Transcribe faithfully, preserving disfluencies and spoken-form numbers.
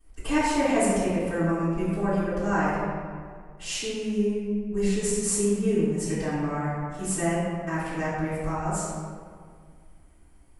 The cashier hesitated for a moment before he replied. "She wishes to see you, Mister Dunbar," he said, after that brief pause.